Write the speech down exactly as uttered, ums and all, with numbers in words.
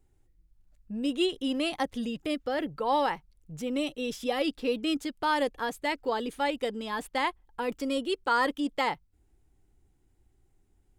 मिगी इ'नें एथलीटें पर गौह् ऐ जि'नें एशियाई खेढें च भारत आस्तै क्वालीफाई करने आस्तै अड़चनें गी पार कीता ऐ।